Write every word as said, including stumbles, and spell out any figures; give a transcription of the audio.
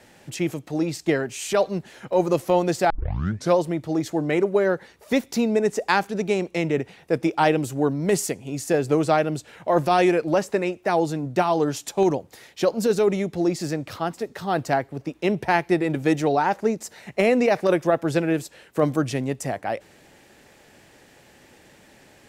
Chief of Police Garrett Shelton over the phone this afternoon tells me police were made aware fifteen minutes after the game ended that the items were missing. He says those items are valued at less than eight thousand dollars total. Shelton says O D U police is in constant contact with the impacted individual athletes and the athletic representatives from Virginia Tech. I